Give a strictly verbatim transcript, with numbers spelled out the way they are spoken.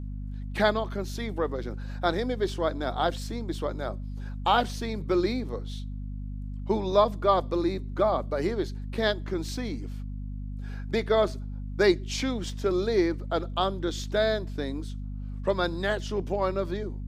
Cannot conceive revelation. And hear me this right now. I've seen this right now. I've seen believers who love God, believe God, but here is, can't conceive because they choose to live and understand things from a natural point of view.